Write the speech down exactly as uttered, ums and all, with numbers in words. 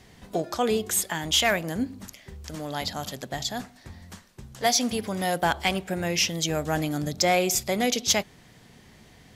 or colleagues and sharing them, the more lighthearted the better. Letting people know about any promotions you're running on the day so they know to check